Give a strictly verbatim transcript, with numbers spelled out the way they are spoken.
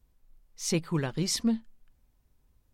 Sekularisme.